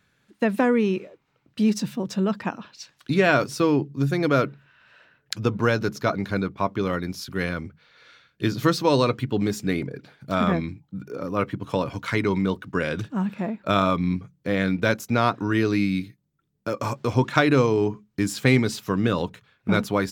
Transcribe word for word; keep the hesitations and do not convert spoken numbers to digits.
they're very beautiful to look at. Yeah. So the thing about the bread that's gotten kind of popular on Instagram is, first of all, a lot of people misname it. Um, okay. A lot of people call it Hokkaido milk bread. Okay. Um, and that's not really uh, – Hokkaido is famous for milk, and that's why